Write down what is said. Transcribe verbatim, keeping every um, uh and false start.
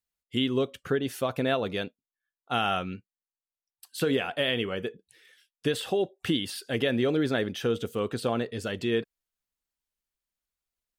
he looked pretty fucking elegant. Um, so yeah, anyway, th- this whole piece, again, the only reason I even chose to focus on it is I did